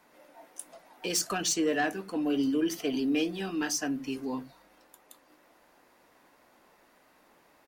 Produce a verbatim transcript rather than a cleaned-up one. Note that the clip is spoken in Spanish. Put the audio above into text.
Es considerado como el dulce limeño más antiguo.